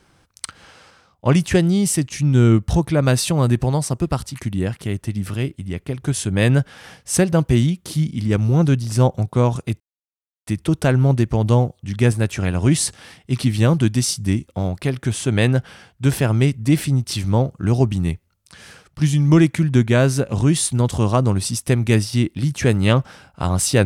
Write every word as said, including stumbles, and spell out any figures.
En Lituanie, c'est une proclamation d'indépendance un peu particulière qui a été livrée il y a quelques semaines, celle d'un pays qui, il y a moins de dix ans encore, était totalement dépendant du gaz naturel russe et qui vient de décider en quelques semaines de fermer définitivement le robinet. Plus une molécule de gaz russe n'entrera dans le système gazier lituanien, a ainsi